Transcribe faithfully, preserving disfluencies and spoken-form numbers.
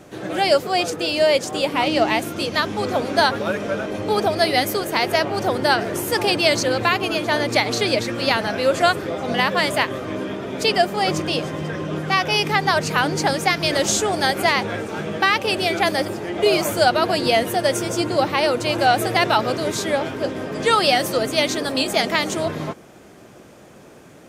比如说有 Full H D、U H D 还有 S D， 那不同的不同的原素材在不同的 四K 电视和 八K 电视上的展示也是不一样的。比如说，我们来换一下这个 Full H D， 大家可以看到长城下面的树呢，在 八K 电视上的绿色，包括颜色的清晰度，还有这个色彩饱和度是肉眼所见是能明显看出